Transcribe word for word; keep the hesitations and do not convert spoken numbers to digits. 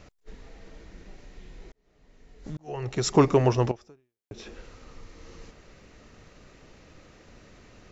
гонки сколько можно повторять?